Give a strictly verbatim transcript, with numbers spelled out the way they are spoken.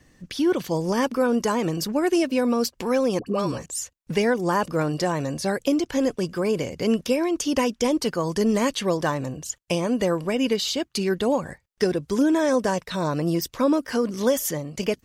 Beautiful lab-grown diamonds worthy of your most brilliant moments. Their lab-grown diamonds are independently graded and guaranteed identical to natural diamonds. And they're ready to ship to your door. Go to Blue Nile dot com and use promo code LISTEN to get